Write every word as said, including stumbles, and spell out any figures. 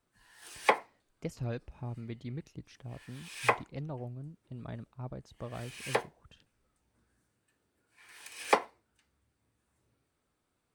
Deshalb haben wir die Mitgliedstaaten und die Änderungen in meinem Arbeitsbereich ersucht.